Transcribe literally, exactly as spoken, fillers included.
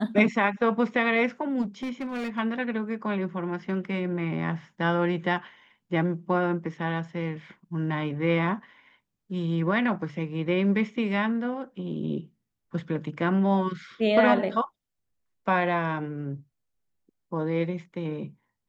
Exacto, pues te agradezco muchísimo, Alejandra. Creo que con la información que me has dado ahorita ya me puedo empezar a hacer una idea. Y bueno, pues seguiré investigando y pues platicamos Sí, dale. pronto para mm, poder este,